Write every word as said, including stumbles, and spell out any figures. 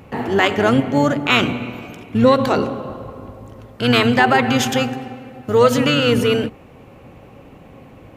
like Rangpur and Lothal. In Ahmedabad district, Rojdi is in